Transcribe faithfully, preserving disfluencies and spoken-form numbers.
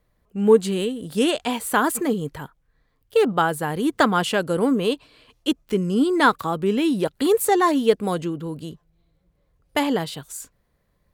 مجھے یہ احساس نہیں تھا کہ بازاری تماشا گروں میں اتنی ناقابل یقین صلاحیت موجود ہوگی۔ (پہلا شخص)